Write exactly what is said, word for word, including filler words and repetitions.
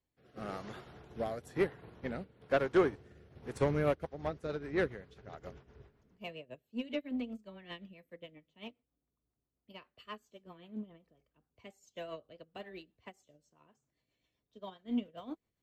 um, while it's here. You know, got to do it. It's only a couple months out of the year here in Chicago. Okay, we have a few different things going on here for dinner tonight. We got pasta going. I'm going to make like a pesto, like a buttery pesto sauce to go on the noodle.